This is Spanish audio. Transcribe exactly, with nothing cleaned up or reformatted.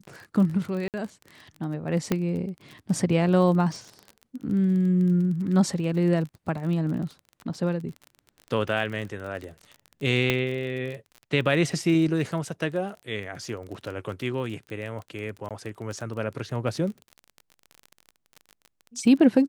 con ruedas. No, me parece que no sería lo más... Mmm, no sería lo ideal para mí, al menos. No sé para ti. Totalmente, Natalia. Eh, ¿Te parece si lo dejamos hasta acá? Eh, ha sido un gusto hablar contigo y esperemos que podamos seguir conversando para la próxima ocasión. Sí, perfecto.